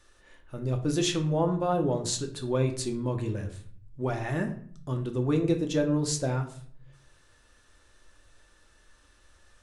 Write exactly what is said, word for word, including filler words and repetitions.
And the opposition one by one slipped away to Mogilev, where, under the wing of the General Staff,